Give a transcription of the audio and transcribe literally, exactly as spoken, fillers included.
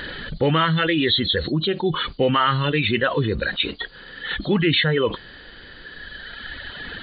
Pomáhali Jesice v útěku, pomáhali Žida ožebračit. Kudy Šajlo